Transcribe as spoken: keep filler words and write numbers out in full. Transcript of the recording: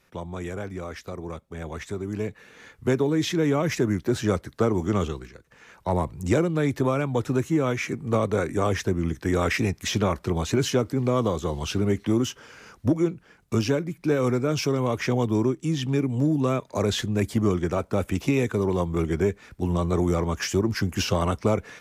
Toplanma yerel yağışlar bırakmaya başladı bile ve dolayısıyla yağışla birlikte sıcaklıklar bugün azalacak. Ama yarından itibaren batıdaki yağışın daha da yağışla birlikte yağışın etkisini arttırmasıyla sıcaklığın daha da azalmasını bekliyoruz. Bugün özellikle öğleden sonra ve akşama doğru İzmir, Muğla arasındaki bölgede, hatta Fethiye'ye kadar olan bölgede bulunanları uyarmak istiyorum. Çünkü sağanaklar